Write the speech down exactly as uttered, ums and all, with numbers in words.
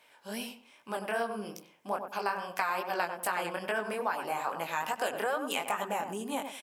เฮ้ยมันเริ่มหมดพลังกายพลังใจมันเริ่มไม่ไหวแล้วนะคะถ้าเกิดเริ่มมีอาการแบบนี้เนี่ย